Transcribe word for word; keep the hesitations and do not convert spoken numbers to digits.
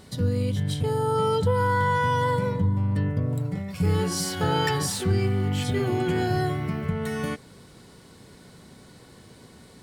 Sweet children, kiss her, sweet children.